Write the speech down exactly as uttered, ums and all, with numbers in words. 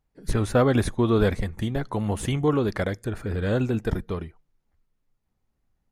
Se usaba el escudo de Argentina como símbolo de carácter federal del territorio.